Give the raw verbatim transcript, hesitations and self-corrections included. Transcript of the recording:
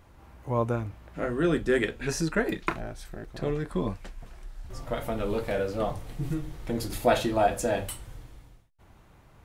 Well done. I really dig it. This is great. Yeah, it's very cool. Totally cool. It's quite fun to look at as well. Things with flashy lights, eh?